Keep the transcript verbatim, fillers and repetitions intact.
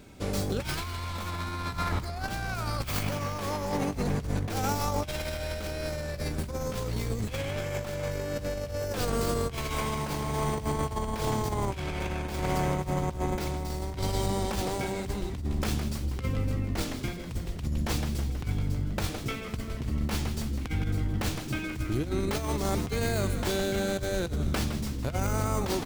And on my deathbed, I will